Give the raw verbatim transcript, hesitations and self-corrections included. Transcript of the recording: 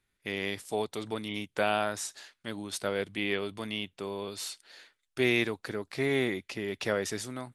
eh, fotos bonitas, me gusta ver videos bonitos, pero creo que, que, que a veces uno